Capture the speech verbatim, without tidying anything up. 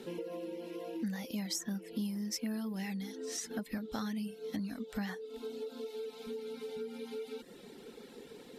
Let yourself use your awareness of your body and your breath.